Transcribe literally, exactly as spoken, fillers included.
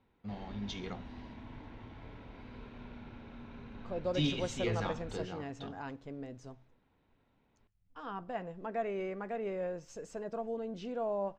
No, in giro. Co- Dove ci Sì, può sì, essere una esatto, presenza cinese esatto. anche in mezzo. Ah, bene, magari, magari eh, se, se ne trovo uno in giro